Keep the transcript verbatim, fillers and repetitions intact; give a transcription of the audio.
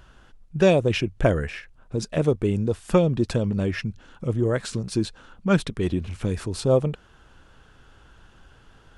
There they should perish, has ever been the firm determination of your Excellency's most obedient and faithful servant,